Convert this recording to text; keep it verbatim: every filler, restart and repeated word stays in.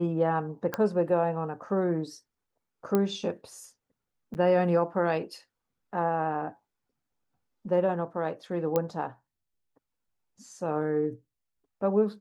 the um, because we're going on a cruise, cruise ships, they only operate, uh, they don't operate through the winter. So, but we'll